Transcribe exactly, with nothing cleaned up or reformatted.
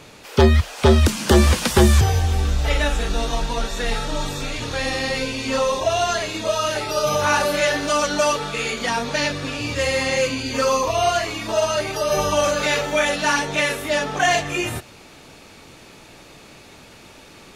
Ella hace todo por seducirme y yo voy, voy, voy, haciendo lo que ella me pide y yo voy, voy, voy, porque fue la que siempre quise.